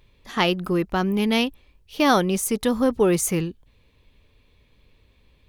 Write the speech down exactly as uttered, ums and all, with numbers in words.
ঠাইত গৈ পাম নে নাই সেয়া অনিশ্চিত হৈ পৰিছিল।